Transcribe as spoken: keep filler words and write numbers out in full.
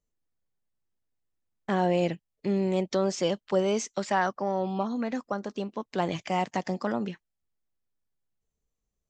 A ver, mm, entonces puedes, o sea, como más o menos cuánto tiempo planeas quedarte acá en Colombia.